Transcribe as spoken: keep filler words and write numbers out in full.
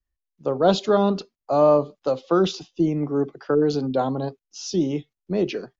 The restaurant of the first theme group occurs in dominant C major.